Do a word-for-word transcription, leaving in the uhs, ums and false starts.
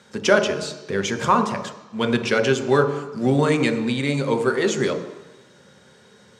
The judges, there's your context, when the judges were ruling and leading over Israel.